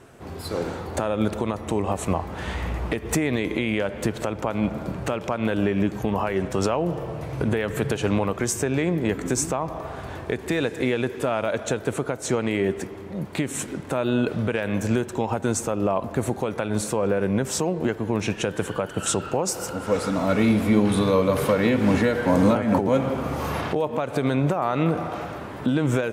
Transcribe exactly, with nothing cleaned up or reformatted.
tara li tkun għattul ħafna. It-tieni hija t-tip tal-pannelli li jkunu ħajjintużaw, dejjem fittex il-monokristallin jekk tista'. It-tielet hija li tara ċ-ċertifikazzjonijiet kif tal-brand li tkun ħadd installa kif ukoll tal-installer innifsu, jekk ikun xi ċertifikat kif suppost. U forsi naqa' reviews u dawn l-affarijiet mhux hekk online ukoll. U apparti minn dan l-inverter